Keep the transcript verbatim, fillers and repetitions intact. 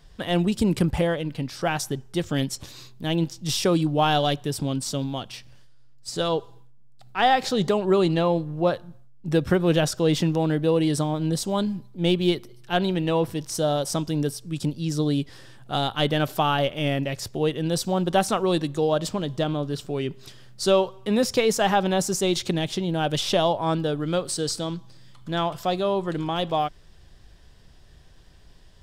And we can compare and contrast the difference. And I can just show you why I like this one so much. So I actually don't really know what the privilege escalation vulnerability is on this one. Maybe it, I don't even know if it's uh, something that we can easily uh, identify and exploit in this one, but that's not really the goal. I just want to demo this for you. So in this case, I have an S S H connection. You know, I have a shell on the remote system. Now, if I go over to my box,